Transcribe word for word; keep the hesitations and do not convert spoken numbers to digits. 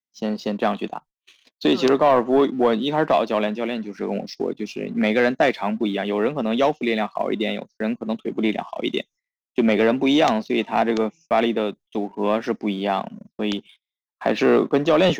先先这样去打。所以其实高尔夫，我一开始找教练，教练就是跟我说，就是每个人代偿不一样，有人可能腰腹力量好一点，有人可能腿部力量好一点，就每个人不一样，所以他这个发力的组合是不一样的，所以还是跟教练学。